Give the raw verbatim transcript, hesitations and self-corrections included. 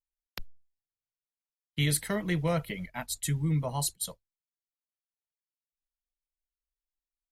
He is currently working at Toowoomba Hospital.